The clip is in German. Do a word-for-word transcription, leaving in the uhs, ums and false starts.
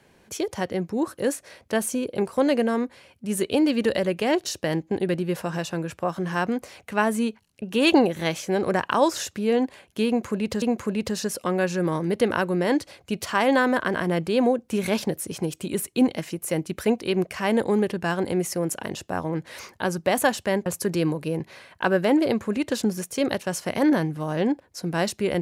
hat im Buch, ist, dass sie im Grunde genommen diese individuelle Geldspenden, über die wir vorher schon gesprochen haben, quasi gegenrechnen oder ausspielen gegen, politisch, gegen politisches Engagement. Mit dem Argument, die Teilnahme an einer Demo, die rechnet sich nicht, die ist ineffizient, die bringt eben keine unmittelbaren Emissionseinsparungen. Also besser spenden als zur Demo gehen. Aber wenn wir im politischen System etwas verändern wollen, zum Beispiel